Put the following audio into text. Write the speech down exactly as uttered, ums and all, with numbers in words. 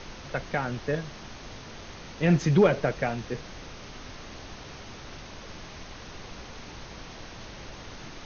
attaccante, e anzi due attaccanti.